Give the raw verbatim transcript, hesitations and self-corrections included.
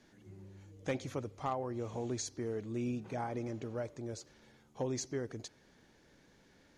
Thank you for the power of your Holy Spirit, lead, guiding, and directing us. Holy Spirit, continue.